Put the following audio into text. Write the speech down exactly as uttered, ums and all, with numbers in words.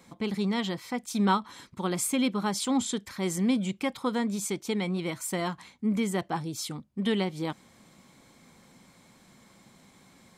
Pèlerinage à Fatima pour la célébration ce treize mai du quatre-vingt-dix-septième anniversaire des apparitions de la Vierge.